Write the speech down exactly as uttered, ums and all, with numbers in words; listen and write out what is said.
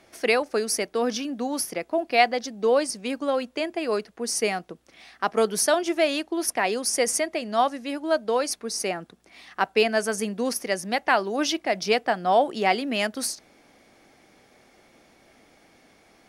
Sofreu foi o setor de indústria, com queda de dois vírgula oitenta e oito por cento. A produção de veículos caiu sessenta e nove vírgula dois por cento. Apenas as indústrias metalúrgica, de etanol e alimentos